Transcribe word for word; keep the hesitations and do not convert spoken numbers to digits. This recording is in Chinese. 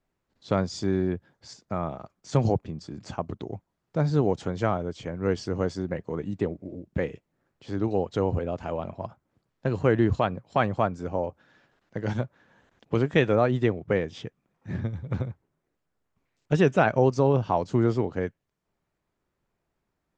算是呃生活品质差不多。但是我存下来的钱，瑞士会是美国的一点五五倍。就是如果我最后回到台湾的话，那个汇率换换一换之后，那个我就可以得到一点五倍的钱。而且在欧洲的好处就是我可以